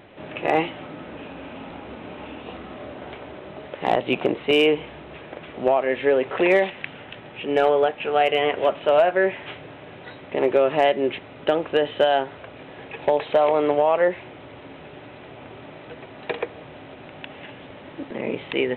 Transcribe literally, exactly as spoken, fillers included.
Okay. As you can see, water is really clear. There's no electrolyte in it whatsoever. Gonna go ahead and dunk this uh, whole cell in the water. There you see the